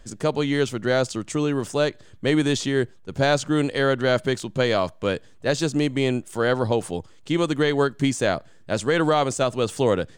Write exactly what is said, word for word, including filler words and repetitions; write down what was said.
It's a couple of years for drafts to truly reflect. Maybe this year the past Gruden era draft picks will pay off, but that's just me being forever hopeful. Keep up the great work. Peace out. That's Raider Rob in Southwest Florida.